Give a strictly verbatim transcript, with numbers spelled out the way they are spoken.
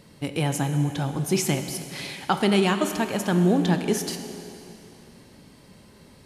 Er, seine Mutter und sich selbst. Auch wenn der Jahrestag erst am Montag ist,